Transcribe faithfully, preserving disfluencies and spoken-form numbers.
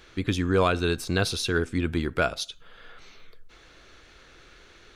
because you realize that it's necessary for you to be your best.